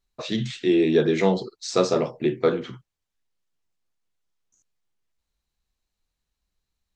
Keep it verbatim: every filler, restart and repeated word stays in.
graphique et il y a des gens, ça, ça leur plaît pas du tout.